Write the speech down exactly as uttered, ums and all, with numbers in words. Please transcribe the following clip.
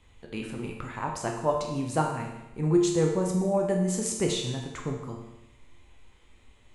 Luckily for me, perhaps, I caught Eve's eye, in which there was more than the suspicion of a twinkle.